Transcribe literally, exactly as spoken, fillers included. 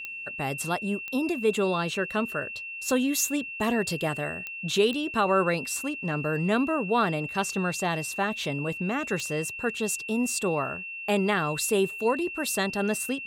Beds let you individualize your comfort, so you sleep better together. J D Power ranks Sleep Number number one in customer satisfaction with mattresses purchased in-store. And now save forty percent on the Sleep